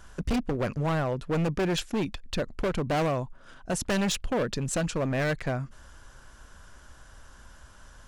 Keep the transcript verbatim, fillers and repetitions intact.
The people went wild when the British fleet took Portobello, a Spanish port in Central America.